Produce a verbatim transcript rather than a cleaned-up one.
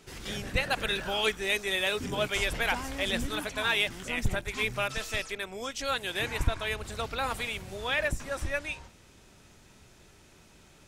Intenta, pero el Void de Andy le da el último golpe y espera. El stun no le afecta a nadie. Static Game para T C tiene mucho daño. Andy está todavía mucho en plasma. Fini muere, sí o sí, Andy.